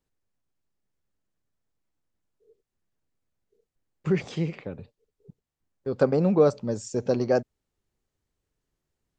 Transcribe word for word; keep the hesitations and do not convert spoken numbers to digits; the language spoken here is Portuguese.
Por quê, cara? Eu também não gosto, mas você tá ligado?